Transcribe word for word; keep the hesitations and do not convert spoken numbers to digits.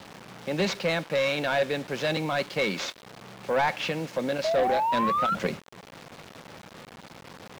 In this campaign, I have been presenting my case for action for Minnesota and the country.